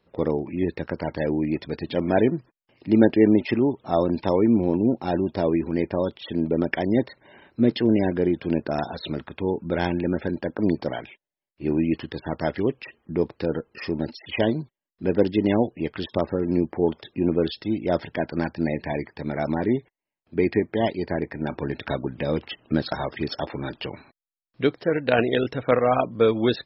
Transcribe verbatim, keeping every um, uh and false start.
ኮረው የተከታታይ ውይይት በተጨማሪም ሊመጡ የሚችሉ አዎንታዊም ሆኑ አሉታዊ ሁኔታዎችን በመቃኘት መጪውን የሀገሪቱን ዕጣ አስመልክቶ ብርሃን ለመፈንጠቅም ይጥራል። የውይይቱ ተሳታፊዎች ዶክተር ሹመት ሲሻኝ በቨርጂኒያው የክሪስቶፈር ኒውፖርት ዩኒቨርሲቲ የአፍሪካ ጥናትና የታሪክ ተመራማሪ፣ በኢትዮጵያ የታሪክና ፖለቲካ ጉዳዮች መጽሐፍ የጻፉ ናቸው። ዶክተር ዳንኤል ተፈራ በዌስት